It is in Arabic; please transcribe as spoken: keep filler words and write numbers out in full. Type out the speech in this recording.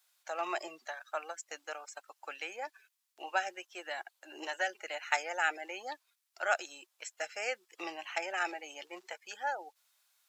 طالما انت خلصت الدراسة في الكلية وبعد كده نزلت للحياة العملية، رأيي استفاد من الحياة العملية اللي انت فيها